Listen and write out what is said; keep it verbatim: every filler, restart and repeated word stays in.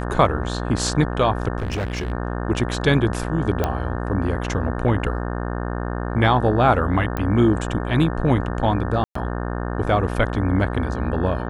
cutters, he snipped off the projection, which extended through the dial from the external pointer. Now the latter might be moved to any point upon the dial without affecting the mechanism below.